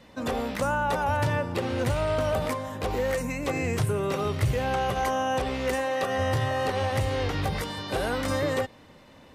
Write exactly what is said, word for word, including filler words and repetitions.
मुबारक हो, यही तो प्यार है।